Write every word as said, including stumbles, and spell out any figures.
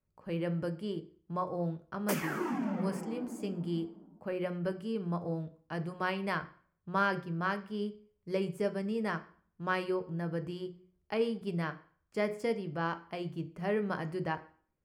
ꯈꯣꯏꯔꯝꯕꯒꯤ ꯃꯑꯣꯡ ꯑꯃꯗꯤ ꯃꯨꯁꯂꯤꯝꯁꯤꯡꯒꯤ ꯈꯣꯏꯔꯝꯕꯒꯤ ꯃꯑꯣꯡ ꯑꯗꯨꯃꯥꯏꯅ ꯃꯥꯒꯤ ꯃꯥꯒꯤ ꯂꯩꯖꯕꯅꯤꯅ ꯃꯥꯢꯌꯣꯛꯅꯕꯗꯤ ꯑꯩꯒꯤꯅ ꯆꯠꯆꯔꯤꯕ ꯑꯩꯒꯤ ꯙꯔꯃ ꯑꯗꯨꯗ